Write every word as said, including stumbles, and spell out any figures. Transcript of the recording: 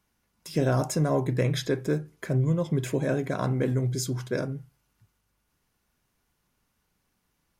Die Rathenauer Gedenkstätte kann nur noch mit vorheriger Anmeldung besucht werden.